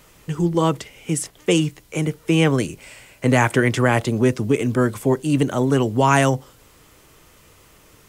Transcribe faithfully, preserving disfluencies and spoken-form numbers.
who loved his faith and family. And after interacting with Wittenberg for even a little while,